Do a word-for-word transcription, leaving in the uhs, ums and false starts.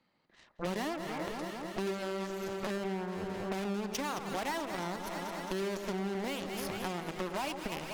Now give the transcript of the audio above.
What I want is um, my new job. What I want is the new names on the right thing.